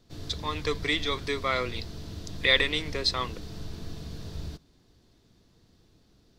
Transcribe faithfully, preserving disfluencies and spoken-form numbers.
on the bridge of the violin, deadening the sound.